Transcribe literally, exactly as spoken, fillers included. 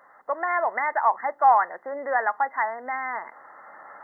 ก็แม่บอกแม่จะออกให้ก่อนเดี๋ยวสิ้นเดือนแล้วค่อยใช้ให้แม่